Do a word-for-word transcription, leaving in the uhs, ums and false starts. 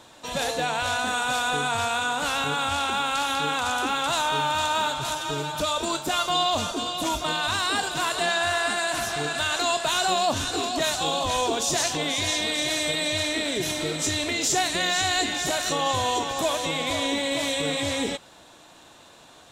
تابوتمو تو مرقده منو برا یه عاشقی چی میشه انتخاب کنی